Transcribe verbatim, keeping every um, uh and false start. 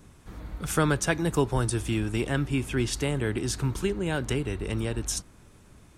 From a technical point of view, the M P three standard is completely outdated, and yet it's